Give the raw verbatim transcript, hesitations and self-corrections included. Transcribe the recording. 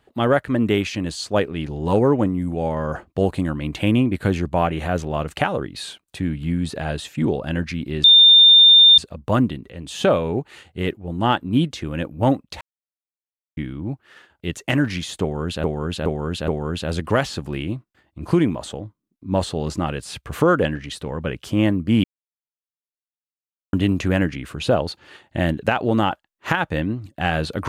My recommendation is slightly lower when you are bulking or maintaining because your body has a lot of calories to use as fuel. Energy is abundant, and so it will not need to, and it won't tap to its energy stores, stores, stores, stores as aggressively, including muscle. Muscle is not its preferred energy store, but it can be turned into energy for cells, and that will not happen as aggressively